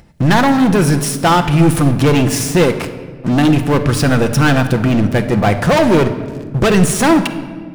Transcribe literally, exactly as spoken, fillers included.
Not only does it stop you from getting sick ninety-four percent of the time after being infected by COVID, but in some